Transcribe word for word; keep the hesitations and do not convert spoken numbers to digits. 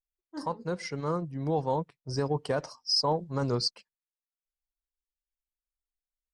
trente-neuf chemin du Mourvenc, zéro quatre, cent Manosque